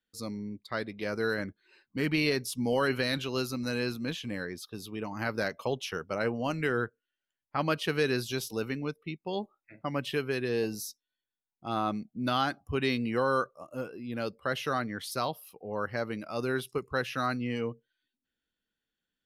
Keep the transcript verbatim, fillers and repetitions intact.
tied together, and maybe it's more evangelism than it is missionaries because we don't have that culture. But I wonder how much of it is just living with people, how much of it is um, not putting your, uh, you know, pressure on yourself or having others put pressure on you.